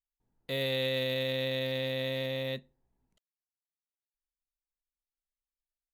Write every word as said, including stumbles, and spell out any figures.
えー